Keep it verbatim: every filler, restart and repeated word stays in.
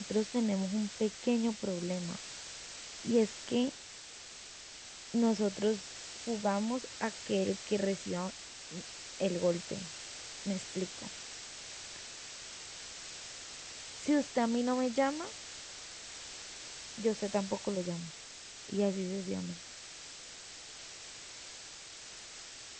nosotros tenemos un pequeño problema, y es que nosotros jugamos a aquel que reciba el golpe. Me explico. Si usted a mí no me llama, yo a usted tampoco lo llamo, y así sucesivamente.